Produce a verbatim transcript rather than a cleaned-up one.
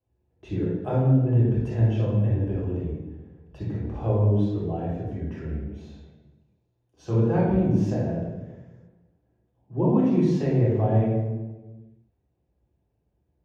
to your unlimited potential and ability to compose the life of your dreams. So with that being said, what would you say if I